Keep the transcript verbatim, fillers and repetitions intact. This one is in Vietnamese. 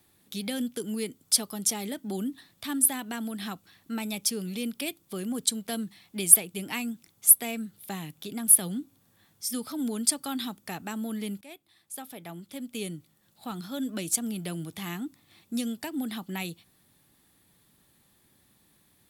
ký đơn tự nguyện cho con trai lớp bốn tham gia ba môn học mà nhà trường liên kết với một trung tâm để dạy tiếng Anh, ét tê e em và kỹ năng sống. Dù không muốn cho con học cả ba môn liên kết do phải đóng thêm tiền, khoảng hơn bảy trăm nghìn đồng một tháng, nhưng các môn học này